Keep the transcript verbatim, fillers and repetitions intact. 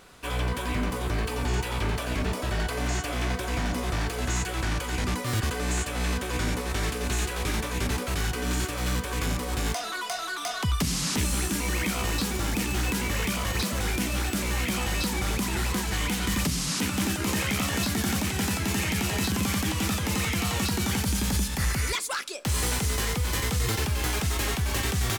Let's rock it.